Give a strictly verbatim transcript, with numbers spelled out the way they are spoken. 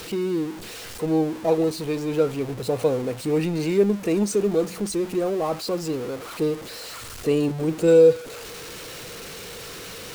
que, como algumas vezes eu já vi algum pessoal falando, né, que hoje em dia não tem um ser humano que consiga criar um lápis sozinho, né, porque tem muita